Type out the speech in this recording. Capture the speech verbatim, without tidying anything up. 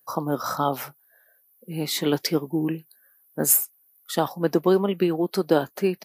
המרחב של התרגול. אז כשאנחנו מדברים על בהירות תודעתית,